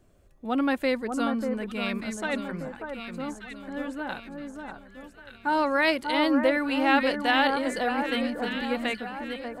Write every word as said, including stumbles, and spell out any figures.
One of my favorite One zones my favorite in the game, aside from that. Game, so, there's that. There's that. All right, and there we have it. That is everything for the B F A